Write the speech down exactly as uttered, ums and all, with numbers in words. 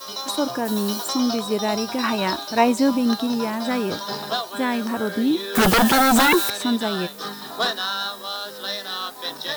सरकारनि संबिजिरारि गाहाया रायजो बेंगिरिया जायो, जाय भारतनि हादोरगिरिजों थिसनजायो।